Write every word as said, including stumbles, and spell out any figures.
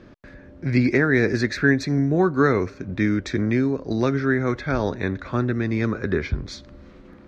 The area is experiencing more growth due to new luxury hotel and condominium additions.